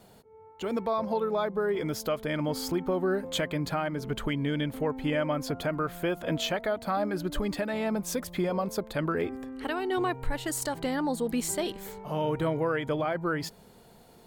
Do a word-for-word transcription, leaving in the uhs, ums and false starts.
Join the Bomb Holder Library in the Stuffed Animals Sleepover. Check-in time is between noon and four p.m. on September fifth, and checkout time is between ten a.m. and six p.m. on September eighth. How do I know my precious stuffed animals will be safe? Oh, don't worry, the library's...